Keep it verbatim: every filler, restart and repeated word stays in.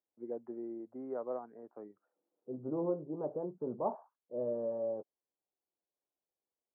بجد دي دي عبارة عن إيه طيب؟ البلو هول دي مكان في البحر آه